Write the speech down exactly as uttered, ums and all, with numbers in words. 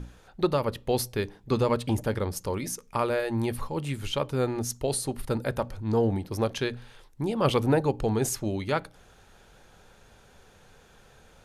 dodawać posty, dodawać Instagram Stories, ale nie wchodzi w żaden sposób w ten etap know me, to znaczy nie ma żadnego pomysłu, jak